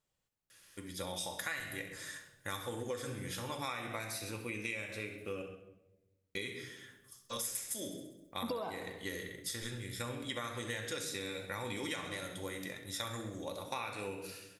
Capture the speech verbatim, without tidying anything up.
会比较好看一点。然后如果是女生的话，一般其实会练这个诶和腹啊，对，也也其实女生一般会练这些，然后有氧练的多一点。你像是我的话就